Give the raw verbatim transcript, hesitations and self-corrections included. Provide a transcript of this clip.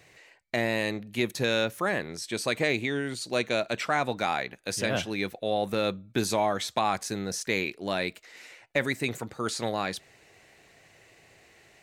and give to friends. Just like, hey, here's like a, a travel guide, essentially, yeah. of all the bizarre spots in the state. Like everything from personalized